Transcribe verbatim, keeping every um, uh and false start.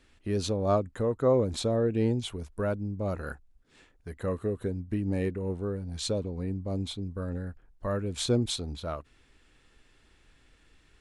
He is allowed cocoa and sardines with bread and butter. The cocoa can be made over an acetylene Bunsen burner, part of Simpson's out.